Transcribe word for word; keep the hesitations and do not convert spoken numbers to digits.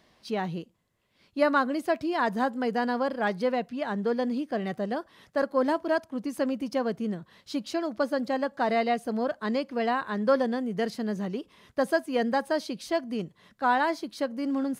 ची आहे. या मागणीसाठी आझाद मैदानावर राज्यव्यापी आंदोलनही करण्यात आलं. तर कोल्हापुरात कृती समितीच्या वतीनं शिक्षण उपसंचालक कार्यालयासमोर अनेक वेळा आंदोलनं निदर्शनं झाली. तसंच यंदाचा शिक्षक दिन काळा शिक्षक दिन म्हणून